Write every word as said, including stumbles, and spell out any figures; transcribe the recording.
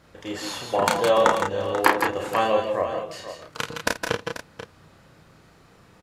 These swapped out, and then we'll get the final product.